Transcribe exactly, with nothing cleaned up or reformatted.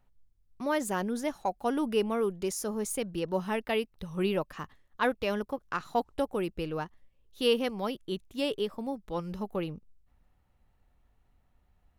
মই জানো যে সকলো গে'মৰ উদ্দেশ্য হৈছে ব্যৱহাৰকাৰীক ধৰি ৰখা আৰু তেওঁলোকক আসক্ত কৰি পেলোৱা, সেয়েহে মই এতিয়াই এইসমূহ বন্ধ কৰিম।